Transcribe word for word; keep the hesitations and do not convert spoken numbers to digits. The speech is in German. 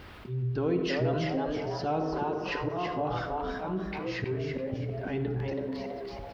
In Deutschland sagt man schwach Dankeschön mit einem Tritt.